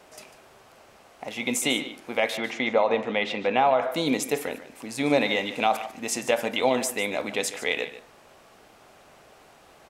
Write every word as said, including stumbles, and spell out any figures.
As you can see, we've actually retrieved all the information, but now our theme is different. If we zoom in again, you can, this is definitely the orange theme that we just created.